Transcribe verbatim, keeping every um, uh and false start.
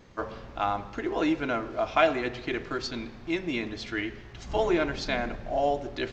um, pretty well even a, a highly educated person in the industry to fully understand all the different